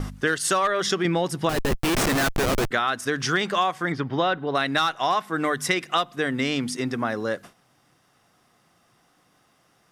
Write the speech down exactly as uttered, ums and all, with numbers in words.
Their sorrow shall be multiplied that hasten after other gods. Their drink offerings of blood will I not offer, nor take up their names into my lip.